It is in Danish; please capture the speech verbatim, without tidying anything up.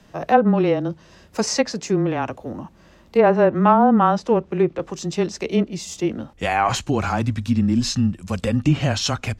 og alt muligt andet for seksogtyve milliarder kroner. Det er altså et meget, meget stort beløb, der potentielt skal ind i systemet. Jeg har også spurgt Heidi Birgitte Nielsen, hvordan det her så kan